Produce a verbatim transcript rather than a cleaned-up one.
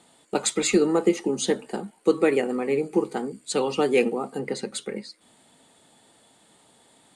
L'expressió d'un mateix concepte pot variar de manera important segons la llengua en què s'expressi.